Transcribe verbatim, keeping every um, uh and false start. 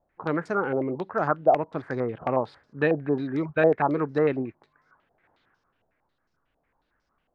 بكرة مثلًا أنا من بكرة هابدأ أبطّل سجاير خلاص، ده د اليوم ده تعمله بداية ليك.